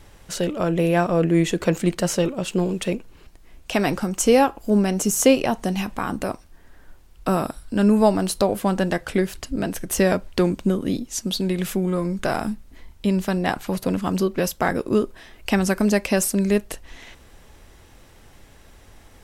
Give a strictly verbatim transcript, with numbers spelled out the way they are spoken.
selv og lære at løse konflikter selv og sådan nogle ting. Kan man komme til at romantisere den her barndom? Og når nu hvor man står foran den der kløft, man skal til at dumpe ned i, som sådan en lille fugleunge, der inden for en nær forestående fremtid bliver sparket ud, kan man så komme til at kaste sådan lidt